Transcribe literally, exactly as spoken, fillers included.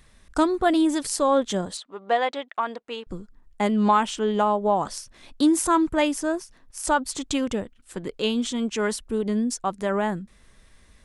Companies of soldiers were billeted on the people, and martial law was, in some places, substituted for the ancient jurisprudence of the realm.